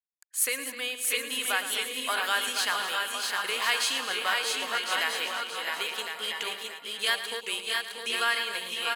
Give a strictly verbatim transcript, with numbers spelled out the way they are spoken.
سندھ میں سندھی واحد اور غازی شاہ میں رہائشی ملبہ کو بہت ملا ہے، لیکن اینٹوں یا تھوپے دیواریں نہیں ہیں۔